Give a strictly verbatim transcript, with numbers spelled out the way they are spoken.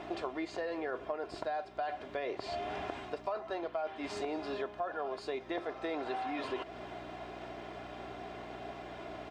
to resetting your opponent's stats back to base. The fun thing about these scenes is your partner will say different things if you use the